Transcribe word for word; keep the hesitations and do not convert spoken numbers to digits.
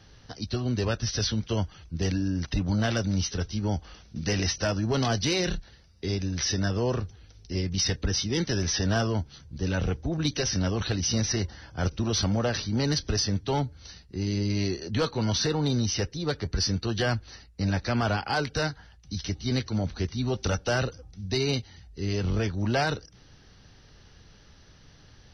y todo un debate este asunto del Tribunal Administrativo del Estado. Y bueno, ayer el senador eh, vicepresidente del Senado de la República, senador jalisciense Arturo Zamora Jiménez, presentó, eh, dio a conocer una iniciativa que presentó ya en la Cámara Alta y que tiene como objetivo tratar de eh, regular